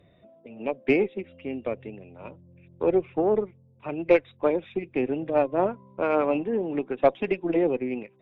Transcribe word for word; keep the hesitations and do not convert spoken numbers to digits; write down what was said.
பேசிக் scheme பாத்தீங்கன்னா ஒரு four hundred square feet இருந்தாதான் வந்து உங்களுக்கு சப்சிடிக்குள்ளேயே வருவீங்க.